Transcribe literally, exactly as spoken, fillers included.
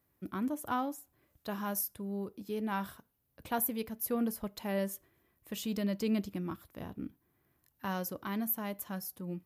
anders aus. Da hast du je nach Klassifikation des Hotels verschiedene Dinge, die gemacht werden. Also einerseits hast du